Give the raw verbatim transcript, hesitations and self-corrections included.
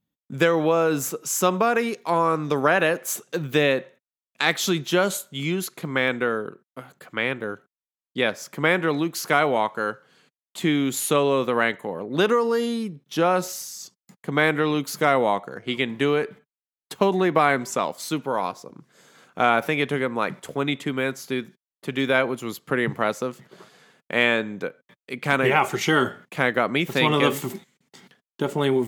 there was somebody on the Reddits that actually just used Commander, uh, Commander, yes, Commander Luke Skywalker to solo the Rancor. Literally just Commander Luke Skywalker. He can do it totally by himself. Super awesome. Uh, I think it took him like twenty-two minutes to to do that, which was pretty impressive. And it kind of yeah, for sure, kind of got me That's thinking. One of the f- definitely